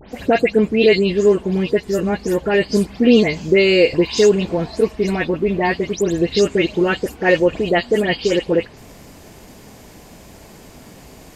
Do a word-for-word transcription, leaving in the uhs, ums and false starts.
Toate câmpiile din jurul comunităților noastre locale sunt pline de deșeuri în construcții, nu mai vorbim de alte tipuri de deșeuri periculoase care vor fi de asemenea și ele colectate.